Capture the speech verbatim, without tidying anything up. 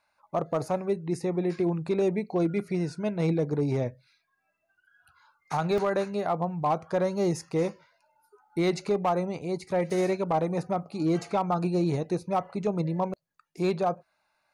और person with disability उनके लिए भी कोई भी फीस इसमें नहीं लग रही है। आगे बढ़ेंगे, अब हम बात करेंगे इसके एज के बारे में, एज क्राइटेरिया के बारे में। इसमें आपकी एज क्या मांगी गई है, तो इसमें आपकी जो मिनिमम एज आप